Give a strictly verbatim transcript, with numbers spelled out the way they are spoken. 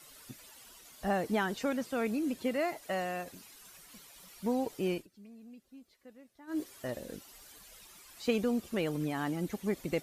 Ee, yani şöyle söyleyeyim bir kere e, bu e, iki bin yirmi ikiyi çıkarırken e, şeyi de unutmayalım yani. Hani çok büyük bir